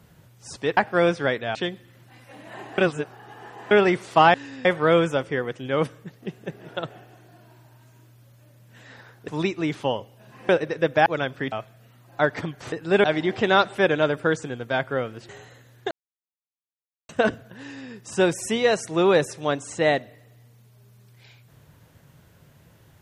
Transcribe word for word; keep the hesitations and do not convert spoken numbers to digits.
spit back rows right now. What is it? Literally five, five rows up here with no, no completely full. The, the back when I'm preaching are complete. Literally, I mean, you cannot fit another person in the back row of this. So C S Lewis once said,